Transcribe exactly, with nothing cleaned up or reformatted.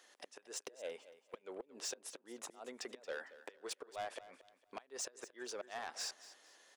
And to this day, when the wind sends the reeds nodding together, they whisper laughing, "Midas has the ears of an ass."